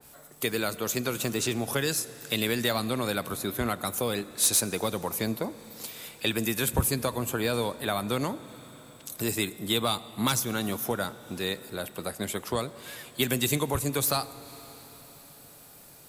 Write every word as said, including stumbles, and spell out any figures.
que de las doscientas ochenta y seis mujeres el nivel de abandono de la prostitución alcanzó el sesenta y cuatro por ciento. El veintitrés por ciento ha consolidado el abandono, es decir, lleva más de un año fuera de la explotación sexual, y el veinticinco por ciento está